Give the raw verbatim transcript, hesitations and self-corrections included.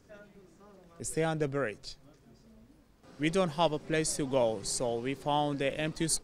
Stay on the bridge. We don't have a place to go, so we found an empty